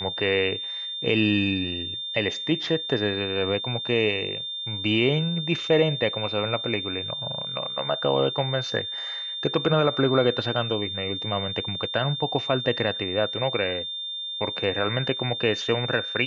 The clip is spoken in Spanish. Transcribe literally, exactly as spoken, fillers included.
Como que el, el Stitch este se, se ve como que bien diferente a como se ve en la película y no, no, no me acabo de convencer. ¿Qué tú opinas de la película que está sacando Disney últimamente? Como que está un poco falta de creatividad, ¿tú no crees? Porque realmente como que sea un refrito